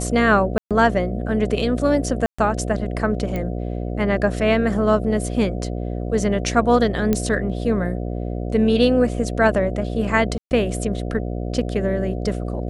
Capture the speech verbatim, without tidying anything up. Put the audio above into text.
Now, when Levin, under the influence of the thoughts that had come to him, and Agafea Mikhailovna's hint, was in a troubled and uncertain humor, the meeting with his brother that he had to face seemed particularly difficult.